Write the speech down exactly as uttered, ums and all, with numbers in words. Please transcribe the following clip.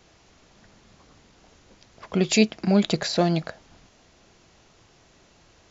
включить мультик соник